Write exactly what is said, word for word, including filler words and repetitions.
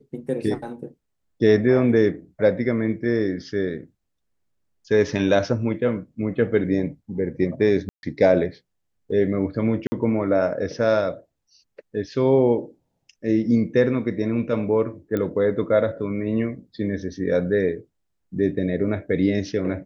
que, Interesante. que es de donde prácticamente se, se desenlazan muchas muchas verdien- vertientes musicales. Eh, me gusta mucho como la, esa, eso eh, interno que tiene un tambor que lo puede tocar hasta un niño sin necesidad de, de tener una experiencia, una